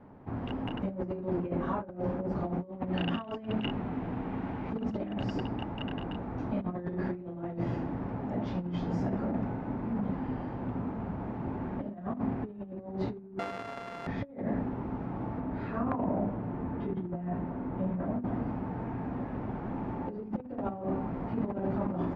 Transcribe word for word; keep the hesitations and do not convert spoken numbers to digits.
and was able to get out of what was called low-income housing, food stamps, in order to create a life that changed the cycle. And now, being able to share how to do that in your own life. As we think about people that have come